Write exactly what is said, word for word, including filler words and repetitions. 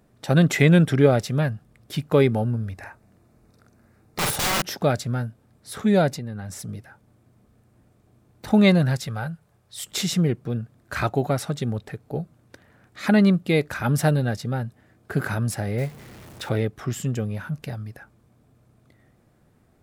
저는 죄는 두려워하지만 기꺼이 머뭅니다. 소를 추구하지만 소유하지는 않습니다. 통해는 하지만 수치심일 뿐 각오가 서지 못했고 하느님께 감사는 하지만 그 감사에 저의 불순종이 함께합니다.